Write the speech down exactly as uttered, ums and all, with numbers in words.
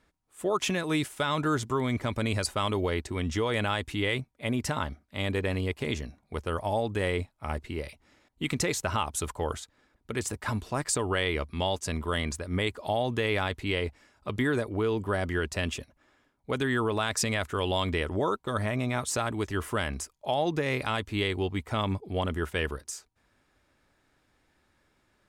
Fortunately, Founders Brewing Company has found a way to enjoy an I P A anytime and at any occasion with their all-day I P A. You can taste the hops, of course, but it's the complex array of malts and grains that make all-day I P A a beer that will grab your attention. Whether you're relaxing after a long day at work or hanging outside with your friends, all-day I P A will become one of your favorites.